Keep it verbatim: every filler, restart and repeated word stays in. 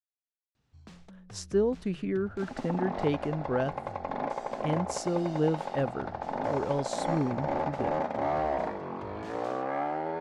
Still to hear her tender taken breath, and so live ever, or else swoon to death.